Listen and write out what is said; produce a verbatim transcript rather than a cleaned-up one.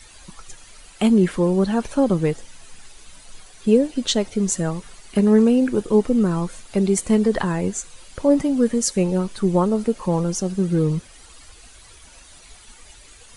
What any fool would have thought of it! Here he checked himself, and remained with open mouth and distended eyes, pointing with his finger to one of the corners of the room.